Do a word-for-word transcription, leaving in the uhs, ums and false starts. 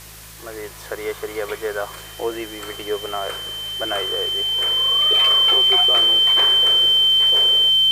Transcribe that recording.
मज़े सरिया शरिया बजे दा ओदी भी वीडियो बना बनाई जाएगी, वो भी तुहानू